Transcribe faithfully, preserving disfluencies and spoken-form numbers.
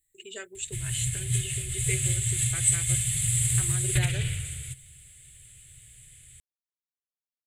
quem já gostou bastante de filme de terror, assim, que passava a madrugada